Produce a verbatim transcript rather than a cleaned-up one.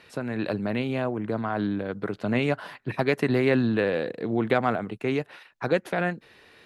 مثلا الألمانية والجامعة البريطانية، الحاجات اللي هي ال- والجامعة الأمريكية، حاجات فعلا